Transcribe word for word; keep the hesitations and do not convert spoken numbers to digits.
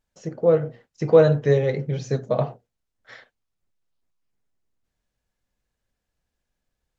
C'est quoi, le- c'est quoi l'intérêt? Je sais pas.